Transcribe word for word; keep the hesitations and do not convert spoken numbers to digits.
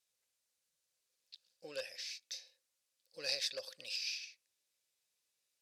Ulehest, ulehest Loch Nish.